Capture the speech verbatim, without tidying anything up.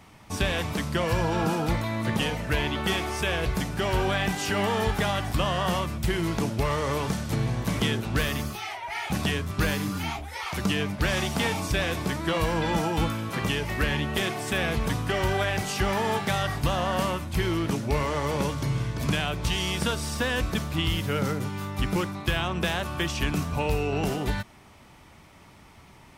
Set to go, so get ready, get set to go and show God's love to the world. Get ready, get ready, so get ready, get set to go. So get ready, get set to go and show God's love to the world. Now Jesus said to Peter, you put down that fishing pole.